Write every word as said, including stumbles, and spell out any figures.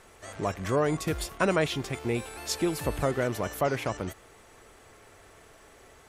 like drawing tips, animation technique, skills for programs like Photoshop and